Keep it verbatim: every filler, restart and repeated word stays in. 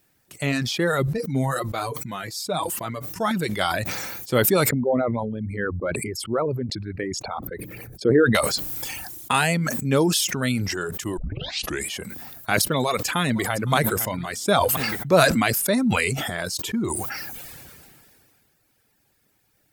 and share a bit more about myself. I'm a private guy, so I feel like I'm going out on a limb here, but it's relevant to today's topic. So here it goes. I'm no stranger to registration. I've spent a lot of time behind a microphone myself, but my family has too.